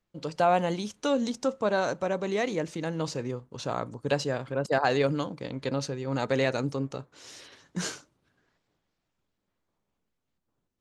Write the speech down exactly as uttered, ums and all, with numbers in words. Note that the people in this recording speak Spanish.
Estaban a listos, listos para, para pelear y al final no se dio. O sea, pues gracias, gracias a Dios, ¿no? Que, que no se dio una pelea tan tonta.